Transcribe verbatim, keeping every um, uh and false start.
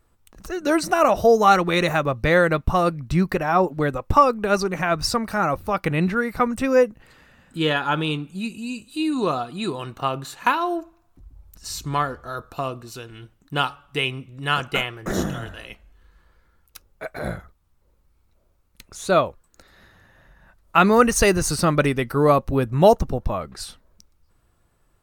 There's not a whole lot of way to have a bear and a pug duke it out where the pug doesn't have some kind of fucking injury come to it. Yeah, I mean, you you you, uh, you own pugs. How smart are pugs and not they not damaged are they? So, I'm going to say this is somebody that grew up with multiple pugs.